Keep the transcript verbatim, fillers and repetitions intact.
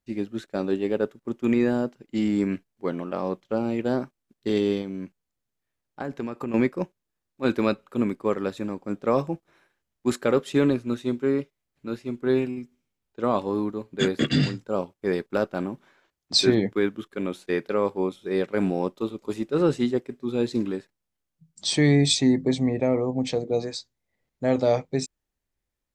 sigues buscando llegar a tu oportunidad y bueno, la otra era em, ah, el tema económico. Bueno, el tema económico relacionado con el trabajo. Buscar opciones, no siempre, no siempre el trabajo duro debe ser como el trabajo que dé plata, ¿no? Entonces Sí, puedes buscar, no sé, trabajos eh, remotos o cositas así, ya que tú sabes inglés. sí, sí, pues mira, bro, muchas gracias. La verdad, pues